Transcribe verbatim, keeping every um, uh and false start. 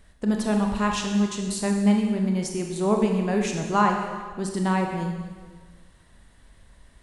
The maternal passion, which in so many women is the absorbing emotion of life, was denied me.